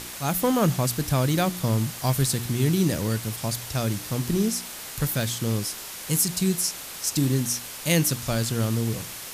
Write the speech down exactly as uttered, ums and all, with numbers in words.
Platform on Hospitality dot com offers a community network of hospitality companies, professionals, institutes, students, and suppliers around the world.